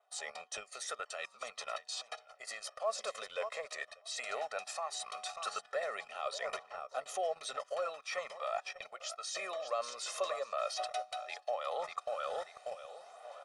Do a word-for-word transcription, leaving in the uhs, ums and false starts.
to facilitate maintenance. It is positively located, sealed and fastened to the bearing housing and forms an oil chamber in which the seal runs fully immersed. The oil, oil, oil